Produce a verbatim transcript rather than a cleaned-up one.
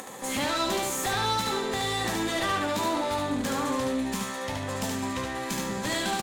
Tell me something that I don't know.